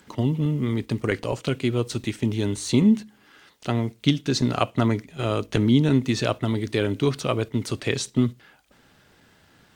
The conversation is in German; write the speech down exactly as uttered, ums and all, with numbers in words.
Kunden mit dem Projektauftraggeber zu definieren sind. Dann gilt es in Abnahmeterminen, diese Abnahmekriterien durchzuarbeiten, zu testen.